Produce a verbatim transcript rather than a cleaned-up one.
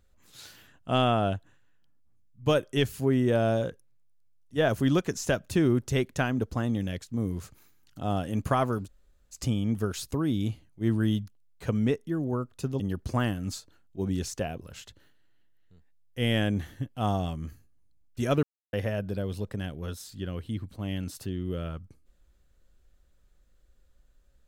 Uh, but if we, uh, yeah, if we look at step two, take time to plan your next move. Uh, in Proverbs sixteen, verse three, we read, commit your work to the Lord and your plans will be established. And um, the other I had that I was looking at was, you know, he who plans to uh,